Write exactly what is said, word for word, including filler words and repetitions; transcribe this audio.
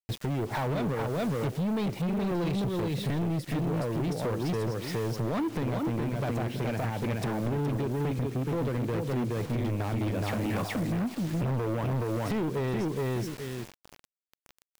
for you. However, however, if you maintain a relationship and these people are resources, one thing I think that's actually going to happen, if they're really good freaking people, they're going to be like, you do not need us right now. Number one. Number one. Two is, is